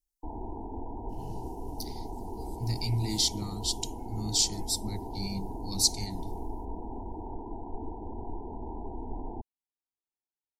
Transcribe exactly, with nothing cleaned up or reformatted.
The English lost no ships, but Deane was killed.